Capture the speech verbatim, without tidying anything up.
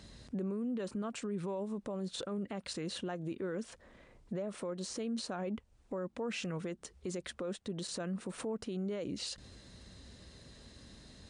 The Moon does not revolve upon its own axis like the Earth, therefore the same side, or a portion of it, is exposed to the Sun for fourteen days.